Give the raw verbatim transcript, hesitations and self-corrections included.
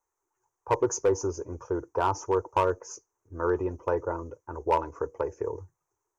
Public spaces include Gasworks Park, Meridian Playground and Wallingford Playfield.